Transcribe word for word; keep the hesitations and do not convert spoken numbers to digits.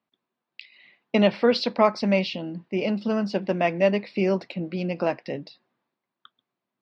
In a first approximation, the influence of the magnetic field can be neglected.